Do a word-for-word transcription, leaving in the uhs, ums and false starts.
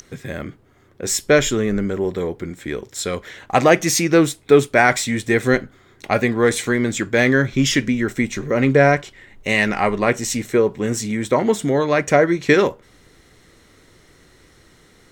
with him, especially in the middle of the open field. So I'd like to see those those backs used different. I think Royce Freeman's your banger. He should be your feature running back. And I would like to see Phillip Lindsay used almost more like Tyreek Hill.